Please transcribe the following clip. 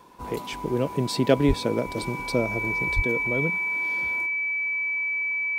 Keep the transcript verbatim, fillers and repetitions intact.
pitch, but we're not in C W, so that doesn't uh, have anything to do at the moment.